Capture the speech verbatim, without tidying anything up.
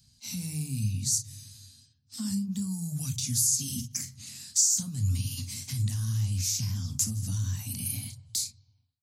Haze, I know what you seek. Summon me, and I shall provide it.